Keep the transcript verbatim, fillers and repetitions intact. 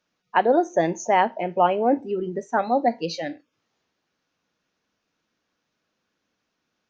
Adolescent self-employment during the summer vacation.